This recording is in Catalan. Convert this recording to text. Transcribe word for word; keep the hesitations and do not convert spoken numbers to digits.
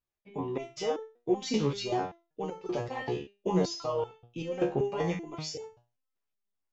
un metge, un cirurgià, un apotecari, una escola i una companya comercial.